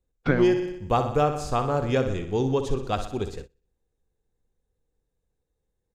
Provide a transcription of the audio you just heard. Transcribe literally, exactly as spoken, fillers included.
Kuwait, Baghdad, সানা, রিয়াধে বহু বছর কাজ করেছেন।